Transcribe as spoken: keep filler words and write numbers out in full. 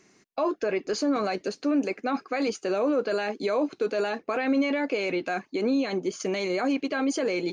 Autorite sõnul aitas tundlik nahk välistele oludele ja ohtudele paremini reageerida ja nii andis see neile jahipidamisel eelise.